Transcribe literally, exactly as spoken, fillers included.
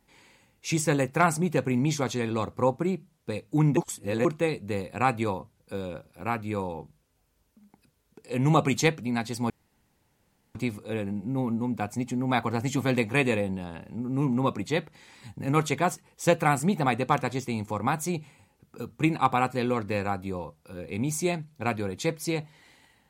și să le transmită prin mijloacele lor proprii pe unde de radio, radio nu mă pricep din acest motiv, nu, nu, dați niciun, nu mai acordați niciun fel de încredere, în, nu, nu mă pricep, în orice caz să transmită mai departe aceste informații prin aparatele lor de radioemisie, radiorecepție,